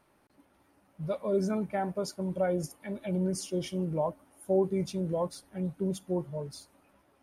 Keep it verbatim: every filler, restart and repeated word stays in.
The original campus comprised an administration block, four teaching blocks, and two sport halls.